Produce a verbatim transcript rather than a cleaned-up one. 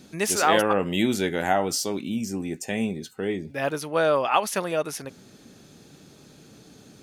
And this, this is, era was, of music or how it's so easily attained is crazy. That as well. I was telling y'all this in the